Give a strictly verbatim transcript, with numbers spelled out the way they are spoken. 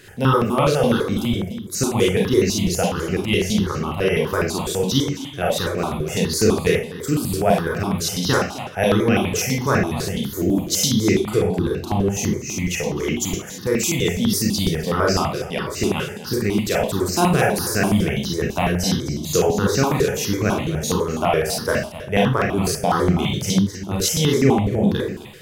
那主要上的比例，身为一个电信商的一个电信可能它也有贩售手机，还有相关的有线设备。除此之外呢，他们旗下还有另外一个区块呢，是以服务企业客户的通讯需求为主。在去年第四季的 Verizon 的表现呢，是可以缴出三百五十三亿美金的单季营收，那消费者区块的营收呢，大约是在两百六十八亿美金，而企业用户的